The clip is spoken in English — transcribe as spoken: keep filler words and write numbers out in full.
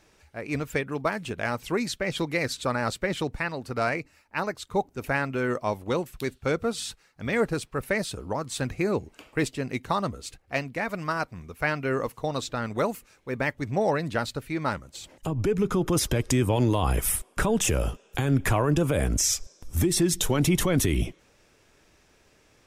uh, in a federal budget. Our three special guests on our special panel today: Alex Cook, the founder of Wealth with Purpose; Emeritus Professor Rod St Hill, Christian economist; and Gavin Martin, the founder of Cornerstone Wealth. We're back with more in just a few moments. A biblical perspective on life, culture and current events. This is twenty twenty.